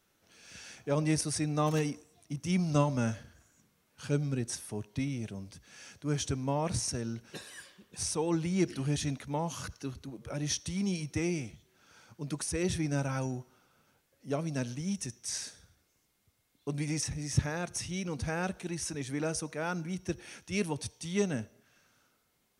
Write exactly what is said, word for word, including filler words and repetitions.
Ja, und Jesus, im Namen, in deinem Namen kommen wir jetzt vor dir. Und du hast den Marcel so lieb, du hast ihn gemacht, du, du, er ist deine Idee. Und du siehst, wie er auch, ja, wie er leidet. Und wie sein Herz hin und her gerissen ist, weil er so gerne weiter dir dienen will.